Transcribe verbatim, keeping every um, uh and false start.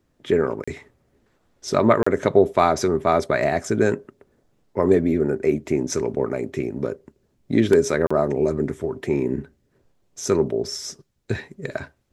generally. So I might write a couple of five seven fives by accident, or maybe even an eighteen syllable or nineteen, but usually it's like around eleven to fourteen syllables. Yeah.